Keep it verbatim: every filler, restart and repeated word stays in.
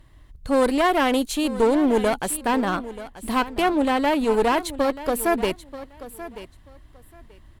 थोरल्या राणीची दोन मुलं असताना धाकट्या मुलाला युवराजपद कसं देत